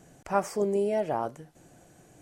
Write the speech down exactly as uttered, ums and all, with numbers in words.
passionerad